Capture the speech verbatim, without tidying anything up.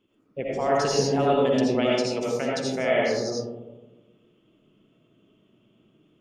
A partisan element in writing of French affairs